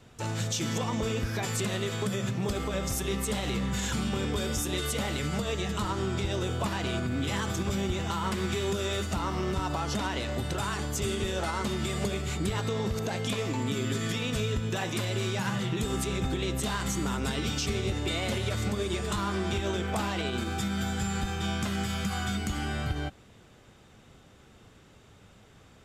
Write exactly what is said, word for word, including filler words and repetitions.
Чего мы хотели бы, мы бы взлетели, мы бы взлетели, мы не ангелы, парень, нет, мы не ангелы, там на пожаре утратили ранги мы, нету к таким ни любви, ни доверия, люди глядят на наличие перьев, мы не ангелы, парень.